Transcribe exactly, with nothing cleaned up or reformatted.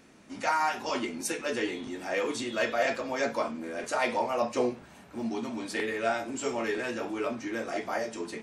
而家嗰個形式咧就仍然係好似禮拜一咁，我一個人誒齋講一粒鐘，咁啊悶都悶死你啦。咁所以我哋咧就會諗住咧禮拜一做直